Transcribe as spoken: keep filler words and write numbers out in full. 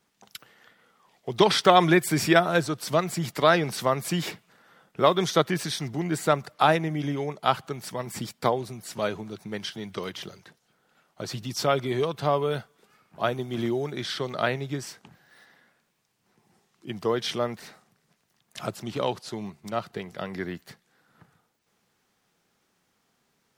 Und doch starben letztes Jahr, also zwanzig dreiundzwanzig, laut dem Statistischen Bundesamt eine Million achtundzwanzigtausendzweihundert Menschen in Deutschland. Als ich die Zahl gehört habe, eine Million ist schon einiges. In Deutschland hat es mich auch zum Nachdenken angeregt.